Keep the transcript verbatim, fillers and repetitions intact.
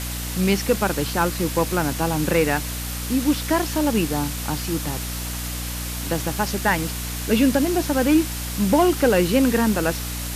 més que per deixar el seu poble natal enrere i buscar-se la vida a ciutats. Des de fa set anys, l'Ajuntament de Sabadell vol que la gent gran de les